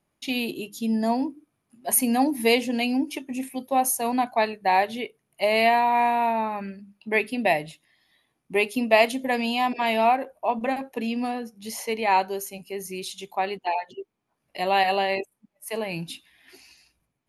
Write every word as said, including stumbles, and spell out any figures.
e que não, assim, não vejo nenhum tipo de flutuação na qualidade é a Breaking Bad. Breaking Bad, para mim, é a maior obra-prima de seriado assim, que existe, de qualidade. Ela, ela é excelente.